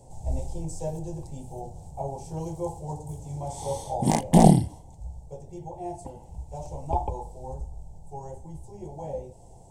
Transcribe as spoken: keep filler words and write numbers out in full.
And the king said unto the people, I will surely go forth with you myself also. But the people answered, Thou shalt not go forth, for if we flee away,